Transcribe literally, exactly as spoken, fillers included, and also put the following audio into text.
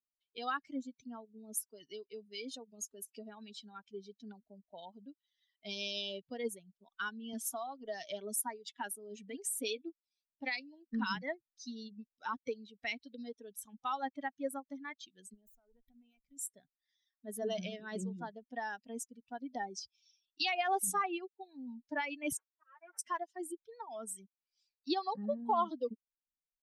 Eu acredito em algumas coisas, eu, eu vejo algumas coisas que eu realmente não acredito, não concordo. É, por exemplo, a minha sogra, ela saiu de casa hoje bem cedo para ir num uhum. cara que atende perto do metrô de São Paulo, é terapias alternativas. Minha sogra também é cristã, mas ela uhum, é mais entendi. voltada para a espiritualidade. E aí ela uhum. saiu para ir nesse cara, e esse cara faz hipnose. E eu não uhum. concordo